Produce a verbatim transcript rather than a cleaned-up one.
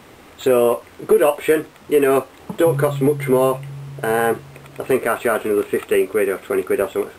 So good option, you know, don't cost much more. um, I think I charge another fifteen quid or twenty quid or something